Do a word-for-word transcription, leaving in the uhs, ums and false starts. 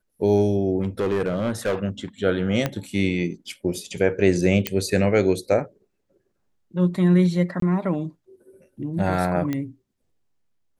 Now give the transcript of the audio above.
ou intolerância a algum tipo de alimento que, tipo, se estiver presente, você não vai gostar? Eu tenho alergia a camarão. Não posso Ah, comer.